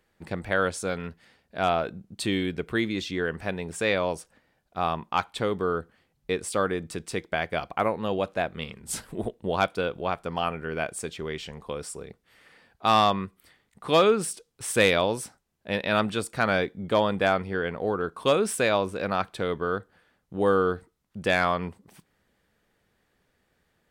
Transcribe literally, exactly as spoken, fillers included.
comparison uh, to the previous year in pending sales, um, October, it started to tick back up. I don't know what that means. We'll have to we'll have to monitor that situation closely. Um, closed sales, and, and I'm just kind of going down here in order. Closed sales in October were down